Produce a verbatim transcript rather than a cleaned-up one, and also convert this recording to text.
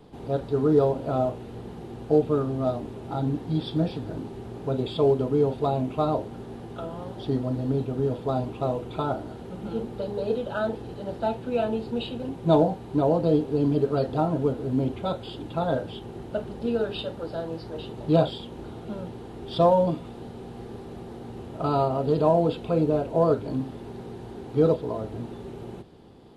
at the Rio uh, over uh, on East Michigan, where they sold the Rio Flying Cloud. Oh. See, when they made the Rio Flying Cloud car. Mm-hmm. They made it on in a factory on East Michigan? No, no, they, they made it right down there. They made trucks and tires. But the dealership was on East Michigan? Yes. Hmm. So, uh, they'd always play that organ, beautiful organ.